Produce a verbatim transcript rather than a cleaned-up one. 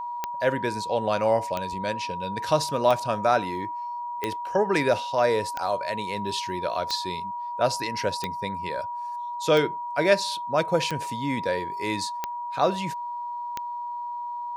every business online or offline, as you mentioned. And the customer lifetime value is probably the highest out of any industry that I've seen. That's the interesting thing here. So I guess my question for you, Dave, is how do you